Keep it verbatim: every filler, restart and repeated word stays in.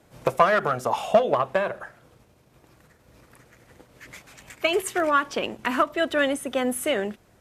the fire burns a whole lot better. Thanks for watching. I hope you'll join us again soon.